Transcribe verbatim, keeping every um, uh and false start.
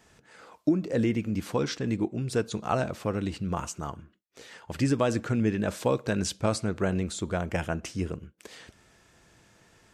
und erledigen die vollständige Umsetzung aller erforderlichen Maßnahmen. Auf diese Weise können wir den Erfolg deines Personal Brandings sogar garantieren.